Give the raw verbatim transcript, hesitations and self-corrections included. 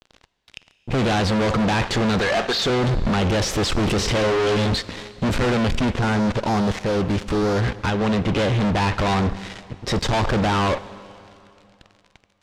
Hey guys, and welcome back to another episode. My guest this week is Taylor Williams. You've heard him a few times on the show before. I wanted to get him back on to talk about